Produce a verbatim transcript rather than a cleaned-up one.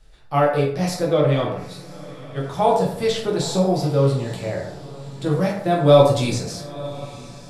are a pescador de hombres. You're called to fish for the souls of those in your care. Direct them well to Jesus.